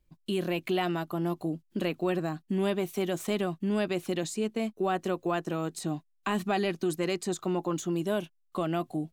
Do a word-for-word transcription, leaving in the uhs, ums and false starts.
Y reclama con Oku. Recuerda, nueve cero cero, nueve cero siete, cuatro cuatro ocho. Haz valer tus derechos como consumidor con Oku.